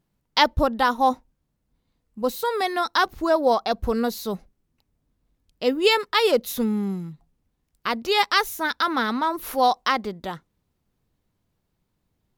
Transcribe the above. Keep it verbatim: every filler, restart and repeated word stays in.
Ɛpo da hɔ. Bosome no apue wɔ ɛpo no so. Ewiem ayɛ tumm. Adeɛ asa ama amanfoɔ adeda.